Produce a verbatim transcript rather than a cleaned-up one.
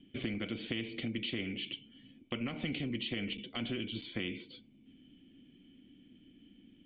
everything that is faced can be changed, but nothing can be changed until it is faced.